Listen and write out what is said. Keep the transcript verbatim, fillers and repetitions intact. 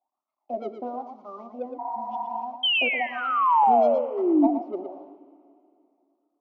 Eritrea, Bolivia, Namibia, Ecuador, Guinea, and Venezuela.